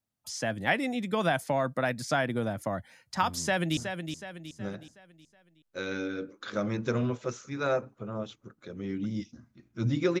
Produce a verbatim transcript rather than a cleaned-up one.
seventy. I didn't need to go that far, but I decided to go that far. Top hum. seventy, seventy, seventy, seventy, seventy, seventy. Uh, porque realmente era uma facilidade para nós, porque a maioria, eu digo ali